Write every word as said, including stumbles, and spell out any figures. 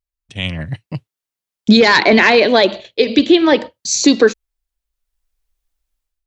container. Yeah, and I like it became like super